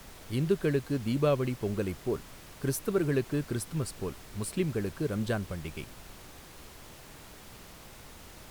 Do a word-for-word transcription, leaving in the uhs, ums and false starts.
இந்துக்களுக்கு தீபாவளி பொங்கலைப் போல், கிறிஸ்தவர்களுக்கு கிறிஸ்துமஸ் போல், முஸ்லிம்களுக்கு ரம்ஜான் பண்டிகை.